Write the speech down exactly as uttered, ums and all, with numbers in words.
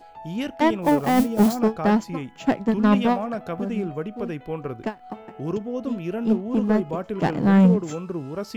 இயற்கையின் ஒரு ரம்மியமான காட்சியை துல்லியமான கவிதையில் வடிப்பதை போன்றது. ஒருபோதும் இரண்டு ஊறுகாய் பாட்டில்கள் ஒன்றோடு ஒன்று உரசி